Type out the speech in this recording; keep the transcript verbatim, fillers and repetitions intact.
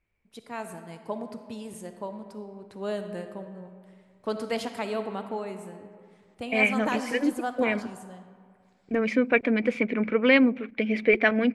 de casa, né? Como tu pisa, como tu, tu anda, como quando tu deixa cair alguma coisa. Tem as É, não, isso vantagens e é um problema. desvantagens, né? Não, isso no apartamento é sempre um problema, porque tem que respeitar muito